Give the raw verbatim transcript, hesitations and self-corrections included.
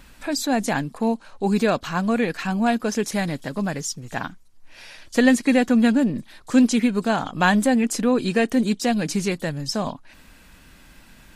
철수하지 않고 오히려 방어를 강화할 것을 제안했다고 말했습니다. 젤렌스키 대통령은 군 지휘부가 만장일치로 이 같은 입장을 지지했다면서